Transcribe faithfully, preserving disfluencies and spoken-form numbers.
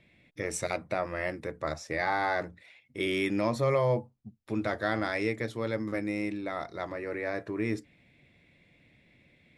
Exactamente, pasear. Y no solo Punta Cana, ahí es que suelen venir la, la mayoría de turistas.